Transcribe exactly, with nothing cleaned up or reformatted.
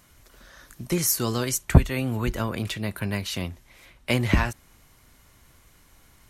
This swallow is twittering with our internet connection and has